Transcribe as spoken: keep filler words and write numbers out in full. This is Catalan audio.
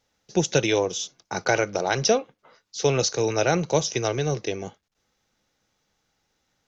Les posteriors, a càrrec de l'Àngel, són les que donaran cos finalment al tema.